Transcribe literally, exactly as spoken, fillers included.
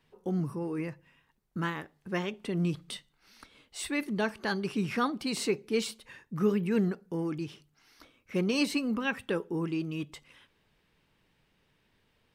omgooien, maar werkte niet. Swift dacht aan de gigantische kist gourjoenolie. Genezing bracht de olie niet.